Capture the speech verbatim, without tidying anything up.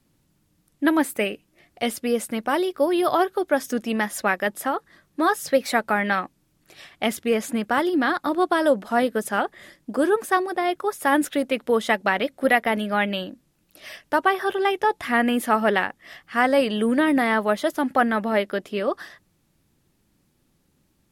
नमस्ते, एसबीएस नेपालीको यो अर्को प्रस्तुतिमा स्वागत छ। म स्वेक्षा कर्ण। एसबीएस नेपालीमा अब पालो भएको छ गुरुङ समुदायको सांस्कृतिक पोशाकबारे कुराकानी गर्ने। तपाईहरूलाई त थाहा नै छ होला, हालै लुनार नयाँ वर्ष सम्पन्न भएको थियो